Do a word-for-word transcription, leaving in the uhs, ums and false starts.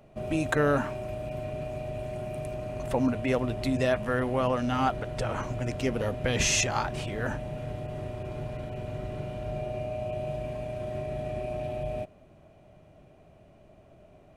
beaker. If I'm going to be able to do that very well or not, but uh, I'm going to give it our best shot here.